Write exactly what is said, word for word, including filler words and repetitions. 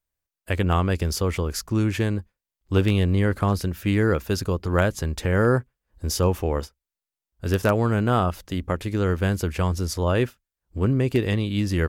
economic and social exclusion, living in near constant fear of physical threats and terror, and so forth. As if that weren't enough, the particular events of Johnson's life wouldn't make it any easier